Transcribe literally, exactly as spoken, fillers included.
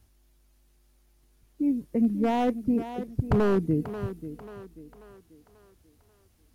His anxiety exploded.